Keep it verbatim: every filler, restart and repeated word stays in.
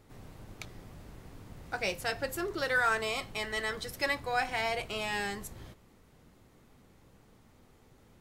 Okay, so I put some glitter on it, and then I'm just going to go ahead and